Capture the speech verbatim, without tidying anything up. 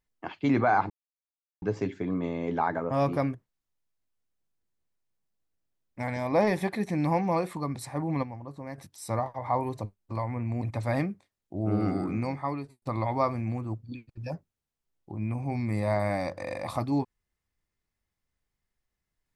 احكي لي بقى احداث الفيلم اللي عجبك اه فيه. كمل. يعني والله فكرة إن هم وقفوا جنب صاحبهم لما مراته ماتت الصراحة، وحاولوا يطلعوه من المود، أنت فاهم؟ امم. وإنهم حاولوا يطلعوه بقى من المود وكل ده، وإنهم يا- خدوه